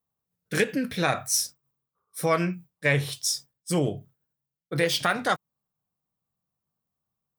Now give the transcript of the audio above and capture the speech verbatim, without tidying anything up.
dritten Platz von rechts. So. Und er stand da